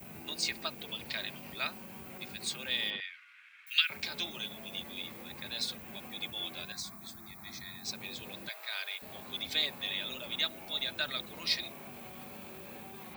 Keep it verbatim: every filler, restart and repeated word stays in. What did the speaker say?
non si è fatto mancare nulla, difensore marcatore come dico io, perché adesso non va più di moda, adesso bisogna invece sapere solo attaccare, poco difendere, allora vediamo un po' di andarlo a conoscere